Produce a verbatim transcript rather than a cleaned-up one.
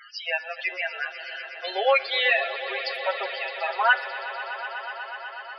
Все одновременно блоги, быть в потоке информации.